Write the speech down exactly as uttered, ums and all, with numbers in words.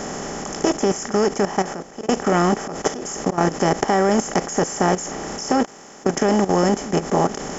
It is good to have a playground for kids while their parents exercise so children won't be bored.